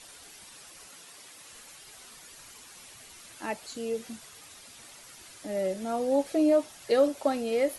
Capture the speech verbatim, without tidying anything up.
ativo. É, não, o Wolfen eu, eu conheço,